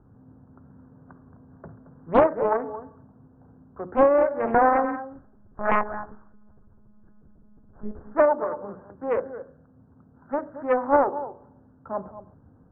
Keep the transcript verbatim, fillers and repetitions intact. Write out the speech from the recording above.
Therefore, prepare your minds for action. Keep sober in spirit. Fix your hope